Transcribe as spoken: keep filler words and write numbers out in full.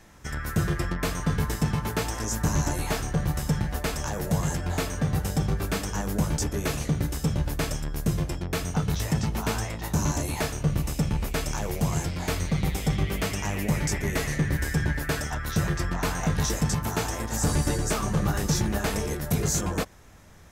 'Cause I, I won. I want to be objectified. I, I won. I want to be objectified. Objectified. Something's on my mind tonight. It feels so right.